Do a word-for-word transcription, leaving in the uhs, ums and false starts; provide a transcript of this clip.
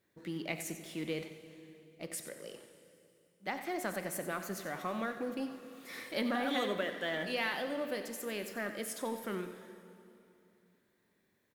be executed expertly. That kind of sounds like a synopsis for a Hallmark movie in my head. A little bit there. Yeah, a little bit, just the way it's planned. It's told from